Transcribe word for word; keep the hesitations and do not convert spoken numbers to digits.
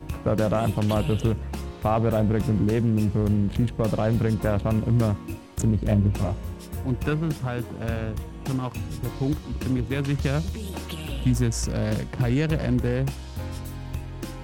der, der da einfach mal ein bisschen Farbe reinbringt und Leben in so einen Skisport reinbringt, der schon immer ziemlich ähnlich war. Und das ist halt äh, schon auch der Punkt, ich bin mir sehr sicher, dieses äh, Karriereende